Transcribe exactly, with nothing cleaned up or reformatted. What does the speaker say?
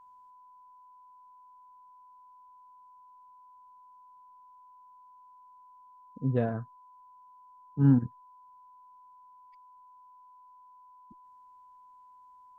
Ya. Mm,